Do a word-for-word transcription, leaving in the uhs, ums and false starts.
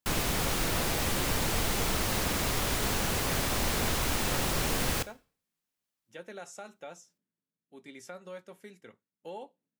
Ya te las saltas utilizando estos filtros. O